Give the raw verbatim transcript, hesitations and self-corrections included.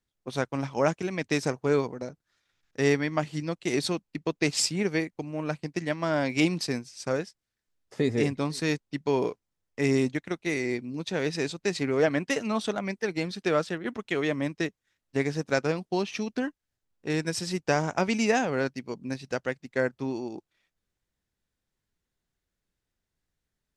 O sea, con las horas que le metes al juego, ¿verdad? Eh, me imagino que eso tipo te sirve como la gente llama game sense, ¿sabes? Sí, sí. Entonces, tipo, eh, yo creo que muchas veces eso te sirve. Obviamente, no solamente el game se te va a servir, porque obviamente, ya que se trata de un juego shooter, eh, necesitas habilidad, ¿verdad? Tipo, necesitas practicar tu